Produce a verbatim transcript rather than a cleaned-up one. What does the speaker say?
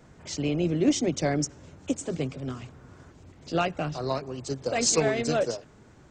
Actually, in evolutionary terms, it's the blink of an eye. Do you like that? I like what you did there. Thank you very much.